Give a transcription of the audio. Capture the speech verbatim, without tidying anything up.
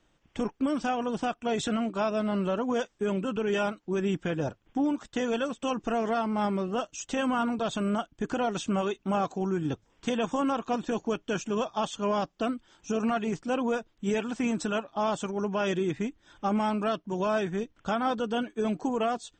Türkmen saglygy saklaýyşynyň gazananlary we öňde durýan wezipeler. Bugunky Tegelik stol programmamyzda şu temanyň daşyna pikir alışmagy makul bildik. Telefon arkaly söhbetdeşligi Aşgabatdan jurnalistler we yerli synçylar Aşyrguly Baýryfi, Amanmurat Bugaýew, Kanadadan öňkü wraç